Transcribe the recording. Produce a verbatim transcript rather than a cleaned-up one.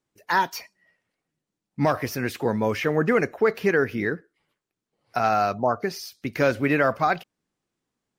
at Marcus underscore Mosher. We're doing a quick hitter here, uh, Marcus, because we did our podcast